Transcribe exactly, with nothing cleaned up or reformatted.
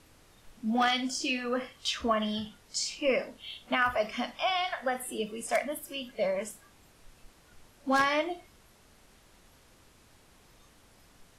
one to twenty-two. Now if I come in, let's see, if we start this week, there's one,